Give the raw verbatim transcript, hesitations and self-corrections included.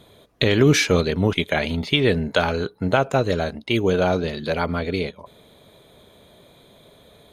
El uso de música incidental data de la antigüedad del drama griego.